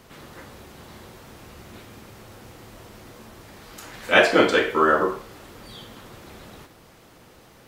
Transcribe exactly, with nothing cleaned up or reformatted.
That's going to take forever.